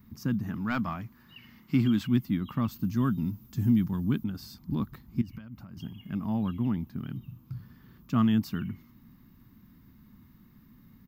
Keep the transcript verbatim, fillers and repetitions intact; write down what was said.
said to him, "Rabbi, he who is with you across the Jordan, to whom you bore witness, look, he's baptizing, and all are going to him." John answered,